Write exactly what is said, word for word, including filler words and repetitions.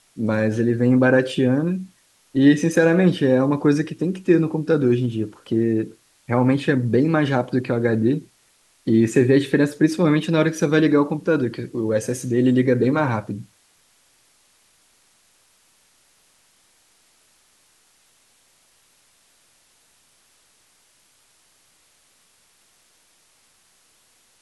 mas ele vem barateando. E, sinceramente, é uma coisa que tem que ter no computador hoje em dia, porque realmente é bem mais rápido que o H D. E você vê a diferença principalmente na hora que você vai ligar o computador, que o S S D ele liga bem mais rápido.